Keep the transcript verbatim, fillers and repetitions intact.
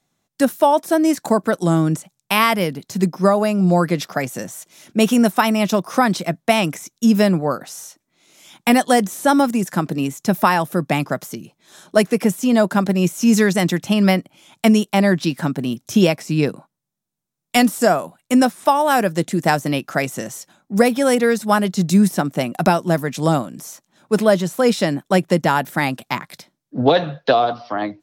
Defaults on these corporate loans added to the growing mortgage crisis, making the financial crunch at banks even worse. And it led some of these companies to file for bankruptcy, like the casino company Caesars Entertainment and the energy company T X U. And so, in the fallout of the two thousand eight crisis, regulators wanted to do something about leveraged loans with legislation like the Dodd-Frank Act. What Dodd-Frank